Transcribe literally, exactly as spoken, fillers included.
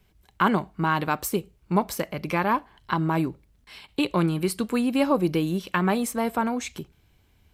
Ano, má dva psy, mopse Edgara a Maju. I oni vystupují v jeho videích a mají své fanoušky.